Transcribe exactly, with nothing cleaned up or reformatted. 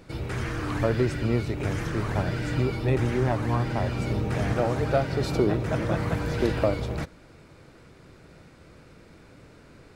Or at least the music has three parts. You, maybe you have more parts than the band. No, the dance is two. Three parts.